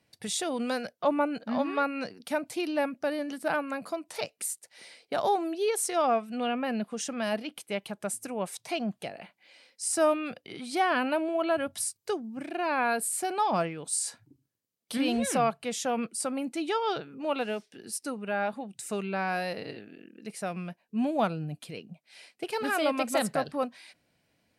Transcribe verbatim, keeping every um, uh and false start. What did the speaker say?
person, men om man, mm. om man kan tillämpa det i en lite annan kontext. Jag omges ju av några människor som är riktiga katastroftänkare. Som gärna målar upp stora scenarios kring mm. saker som, som inte jag målar upp stora, hotfulla liksom, moln kring. Det kan men handla om att exempel. man ska på en...